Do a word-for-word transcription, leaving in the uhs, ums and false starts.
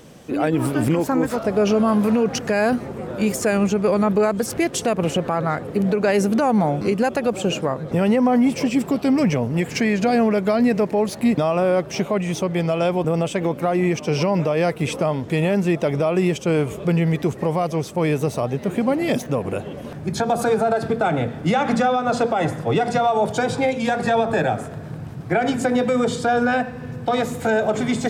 Ani wnuków. Samego tego, że mam wnuczkę i chcę, żeby ona była bezpieczna, proszę pana. I druga jest w domu. I dlatego przyszłam. Ja nie mam nic przeciwko tym ludziom. Niech przyjeżdżają legalnie do Polski, no ale jak przychodzi sobie na lewo do naszego kraju, jeszcze żąda jakichś tam pieniędzy i tak dalej, jeszcze będzie mi tu wprowadzał swoje zasady, to chyba nie jest dobre. I trzeba sobie zadać pytanie, jak działa nasze państwo? Jak działało wcześniej i jak działa teraz? Granice nie były szczelne. To jest e, oczywiście